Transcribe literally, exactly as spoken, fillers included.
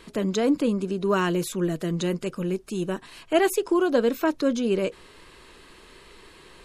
tangente individuale sulla tangente collettiva, era sicuro d'aver fatto agire